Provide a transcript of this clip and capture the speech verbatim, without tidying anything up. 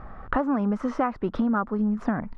Presently, Missus Saxby came up looking concerned.